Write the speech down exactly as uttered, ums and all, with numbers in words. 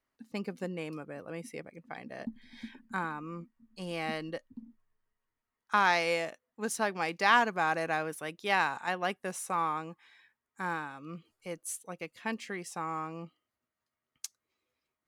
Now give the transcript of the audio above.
think of the name of it. Let me see if I can find it. Um, and I was telling my dad about it. I was like, yeah, I like this song. Um, it's like a country song.